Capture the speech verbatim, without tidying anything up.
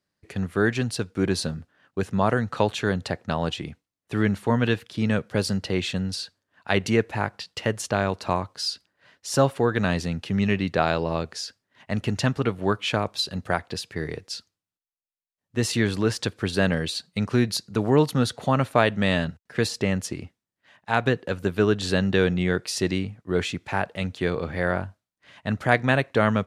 Convergence of Buddhism with Modern Culture and Technology through informative keynote presentations, idea-packed TED-style talks, self-organizing community dialogues, and contemplative workshops and practice periods. This year's list of presenters includes the world's most quantified man, Chris Dancy, abbot of the Village Zendo in New York City, Roshi Pat Enkyo O'Hara, and pragmatic Dharma